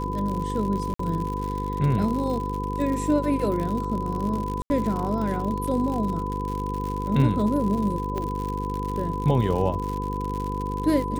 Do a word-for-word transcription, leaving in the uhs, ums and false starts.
的那种社会新闻，嗯，然后就是说有人可能睡着了，然后做梦嘛，然后可能会有梦游，嗯、对，梦游啊，对，